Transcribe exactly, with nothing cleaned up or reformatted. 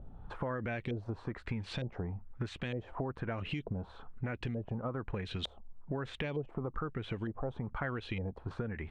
As far back as the sixteenth century, the Spanish forts at Alhucemas, not to mention other places, were established for the purpose of repressing piracy in its vicinity.